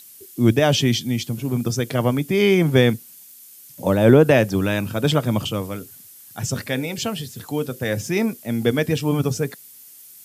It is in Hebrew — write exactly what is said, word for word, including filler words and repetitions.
הוא יודע שנשתמשו במטוסי קרב אמיתיים, ואולי הוא לא יודע את זה, אולי אני מחדש לכם עכשיו, אבל השחקנים שם ששיחקו את הטייסים, הם באמת ישבו במטוסי קרב.